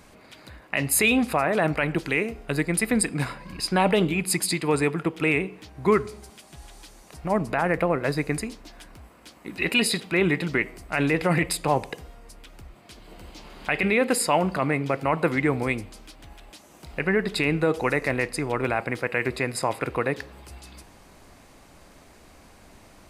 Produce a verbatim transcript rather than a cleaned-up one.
And same file I'm trying to play. As you can see, Snapdragon eight sixty was able to play good. Not bad at all, as you can see. It, at least it played a little bit and later on it stopped. I can hear the sound coming but not the video moving. Let me try to change the codec and let's see what will happen if I try to change the software codec.